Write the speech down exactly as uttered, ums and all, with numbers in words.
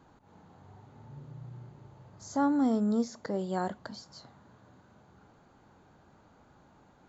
самая низкая яркость